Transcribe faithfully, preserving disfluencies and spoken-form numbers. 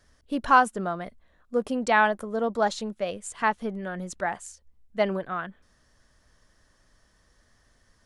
He paused a moment, looking down at the little blushing face half hidden on his breast, then went on.